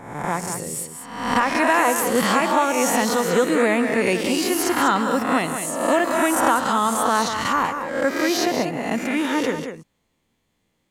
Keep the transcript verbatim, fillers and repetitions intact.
Practices. Pack your bags with high-quality essentials you'll be wearing for vacations to come with Quince. Go to quince dot com slash pack for free shipping and three hundred